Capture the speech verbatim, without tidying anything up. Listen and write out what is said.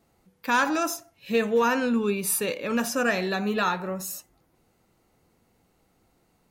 Carlos e Juan Luis e una sorella, Milagros.